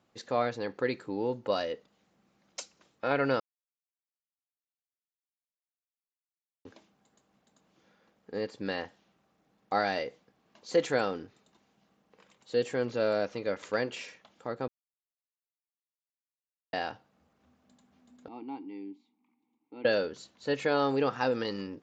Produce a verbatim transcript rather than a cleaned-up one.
these cars, and they're pretty cool, but I don't know. It's meh. Alright. Citroen. Citroen's, uh, I think, a French car company. Yeah. Oh, not news. Photos. Citroen, we don't have them in